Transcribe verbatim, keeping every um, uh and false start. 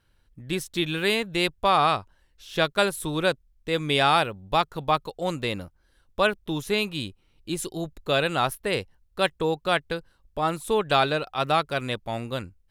डिस्टिलरें दे भाऽ, शकल-सूरत ते म्यार बक्ख-बक्ख होंदे न, पर तुसें गी इस उपकरण आस्तै घट्टोघट्ट पंज सौ डालर अदा करने पौङन।